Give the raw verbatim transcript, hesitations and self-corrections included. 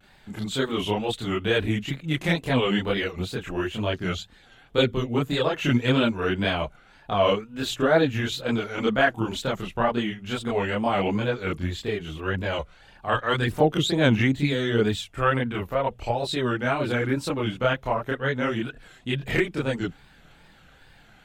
Conservatives almost in a dead heat. You, you can't count anybody out in a situation like this. But, but with the election imminent right now, uh, the strategists and the, and the backroom stuff is probably just going a mile a minute at these stages right now. Are are they focusing on G T A? Are they trying to develop policy right now? Is that in somebody's back pocket right now? You'd, you'd hate to think that